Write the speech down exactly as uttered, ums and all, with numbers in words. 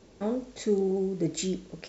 down to the jeep okay